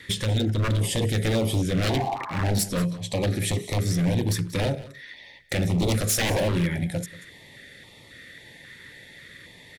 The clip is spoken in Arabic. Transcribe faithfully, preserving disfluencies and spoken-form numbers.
اشتغلت برضه في شركه كده في الزمالك مهندس طاقه، اشتغلت في شركه في الزمالك وسبتها. كانت الدنيا كانت صعبه قوي يعني، كانت